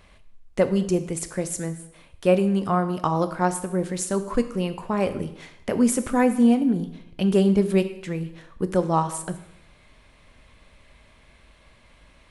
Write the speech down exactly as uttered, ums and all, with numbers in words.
that we did this Christmas, getting the army all across the river so quickly and quietly that we surprised the enemy and gained a victory with the loss of